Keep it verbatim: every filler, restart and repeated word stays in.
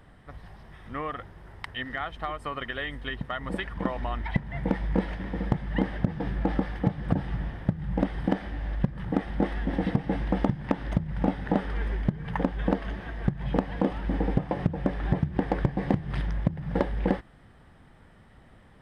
Nur im Gasthaus oder gelegentlich bei Musikproben.